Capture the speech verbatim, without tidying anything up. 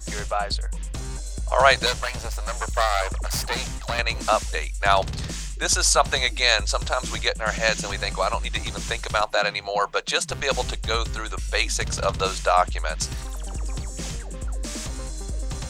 your advisor. All right, that brings us to number five, estate planning update. Now, this is something, again, sometimes we get in our heads and we think, well, I don't need to even think about that anymore, but just to be able to go through the basics of those documents.